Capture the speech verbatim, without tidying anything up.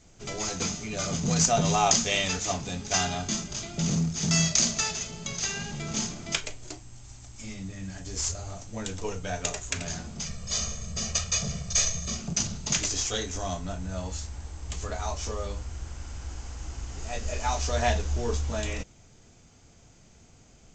I wanted to, you know, want to sound like a live band or something, kind of. And then I just uh, wanted to build it back up from there. Just a straight drum, nothing else. For the outro. At, at outro, I had the chorus playing.